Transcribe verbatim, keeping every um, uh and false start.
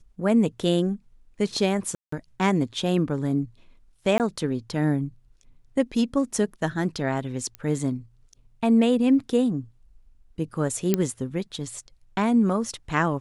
When the king, the chancellor, and the chamberlain failed to return, the people took the hunter out of his prison and made him king, because he was the richest and most powerful